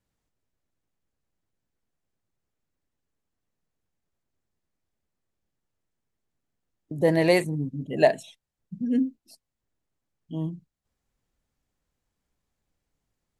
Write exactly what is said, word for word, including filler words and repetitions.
ده انا لازم، ما تقلقش. مم.